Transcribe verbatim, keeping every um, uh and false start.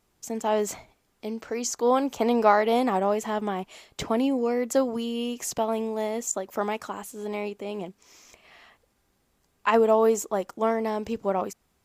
Since I was in preschool and kindergarten, I'd always have my twenty words a week spelling list, like, for my classes and everything, and I would always, like, learn them. People would always